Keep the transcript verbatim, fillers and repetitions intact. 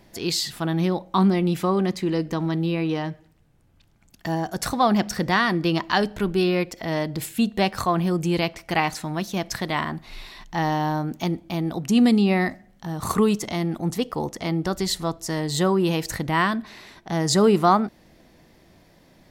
Het is van een heel ander niveau natuurlijk dan wanneer je uh, het gewoon hebt gedaan. Dingen uitprobeert, uh, de feedback gewoon heel direct krijgt van wat je hebt gedaan. Uh, en, en op die manier uh, groeit en ontwikkelt. En dat is wat uh, Zoe heeft gedaan. Uh, Zoe Wan.